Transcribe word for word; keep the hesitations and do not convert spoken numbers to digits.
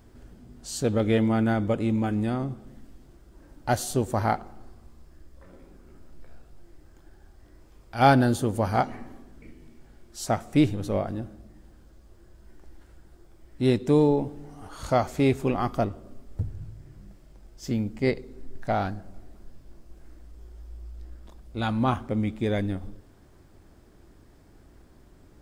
sebagaimana berimannya as-sufaha. Anan sufaha, safih bahasa Arabnya, yaitu khafiful akal, singkek kan, lamah pemikirannya.